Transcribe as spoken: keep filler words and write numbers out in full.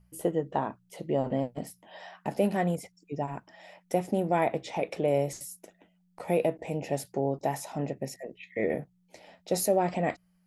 considered that, to be honest. I think I need to do that. Definitely write a checklist, create a Pinterest board. That's one hundred percent true. Just so I can actually